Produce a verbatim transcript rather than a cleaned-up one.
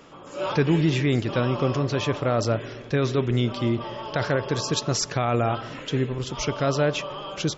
Te długie dźwięki, ta niekończąca się fraza, te ozdobniki, ta charakterystyczna skala, czyli po prostu przekazać wszystko